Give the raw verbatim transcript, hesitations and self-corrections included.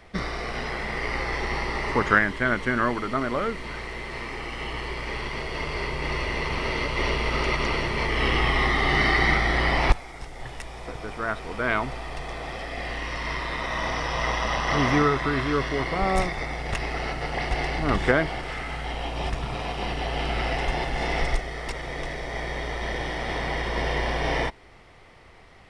Quarter antenna tuner over to dummy load. Set this rascal down. three zero three zero four five. Okay.